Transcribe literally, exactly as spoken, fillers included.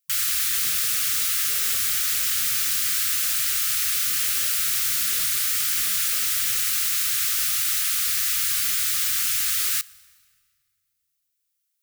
You have a guy who wants to sell you a house, right? And you have the money for it. So if you find out that he's kind of racist, but he's willing to sell you the house,